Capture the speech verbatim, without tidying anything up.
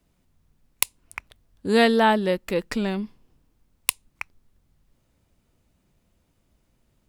Ɣe la le keklẽm.